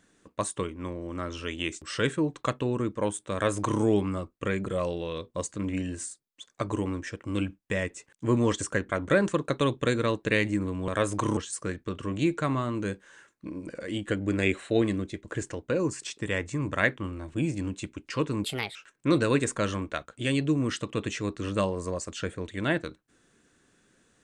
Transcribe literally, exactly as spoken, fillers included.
Постой, ну у нас же есть Шеффилд, который просто разгромно проиграл Астон Вилле с огромным счетом ноль пять. Вы можете сказать про Брентфорд, который проиграл три один, вы можете разгромно сказать про другие команды. И как бы на их фоне, ну типа Кристал Пэлас четыре один, Брайтон на выезде, ну типа что ты начинаешь? Ну давайте скажем так, я не думаю, что кто-то чего-то ждал за вас от Шеффилд Юнайтед.